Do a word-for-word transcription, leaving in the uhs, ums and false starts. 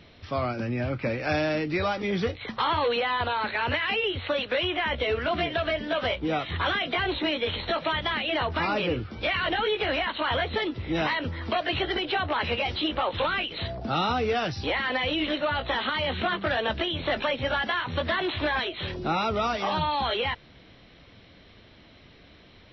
All right, then, yeah, OK. Uh, do you like music? Oh, yeah, Mark. I mean, I eat, sleep, breathe, I do. Love it, love it, love it. Yeah. I like dance music and stuff like that, you know, banging. I do. Yeah, I know you do, yeah, that's why I listen. Yeah. Um, but because of my job, like, I get cheapo flights. Ah, yes. Yeah, and I usually go out to Higher Flapper and a pizza, places like that, for dance nights. Ah, right, yeah. Oh, yeah.